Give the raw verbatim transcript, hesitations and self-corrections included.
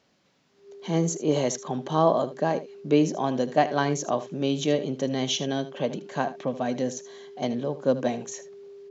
hence IT has compiled A guide based on the guidelines of major International credit card providers and local banks